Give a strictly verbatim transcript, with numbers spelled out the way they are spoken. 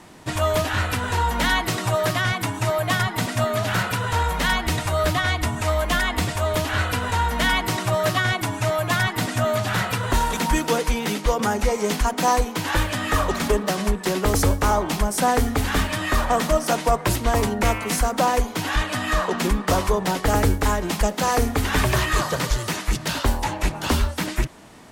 Ikipigwa ili goma yeye hakai, ukipenda mwite Loso au Masai, ongoza kwa kusmile na kusabai, ukimpa goma kali alikatai.